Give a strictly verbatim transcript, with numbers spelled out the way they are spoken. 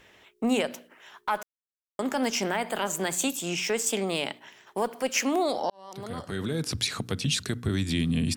Нет, от ребенка начинает разносить еще сильнее. Вот почему... Такое появляется психопатическое поведение.